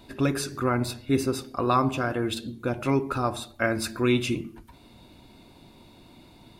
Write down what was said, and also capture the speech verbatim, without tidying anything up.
clicks, grunts, hisses, alarm chatters, guttural coughs, and screeching.